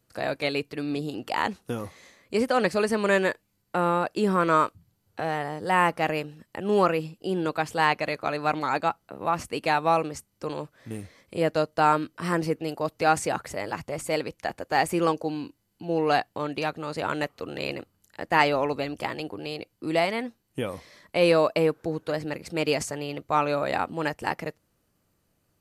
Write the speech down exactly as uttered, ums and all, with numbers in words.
jotka ei oikein liittynyt mihinkään. Joo. Ja sitten onneksi oli semmoinen uh, ihana uh, lääkäri, nuori, innokas lääkäri, joka oli varmaan aika vastikään valmistunut. Niin. Ja tota, hän sitten niinku otti asiakseen lähteä selvittämään tätä. Ja silloin kun mulle on diagnoosi annettu, niin tämä ei ole ollut vielä mikään niin, kuin niin yleinen. Joo. Ei ole, ei ole puhuttu esimerkiksi mediassa niin paljon ja monet lääkärit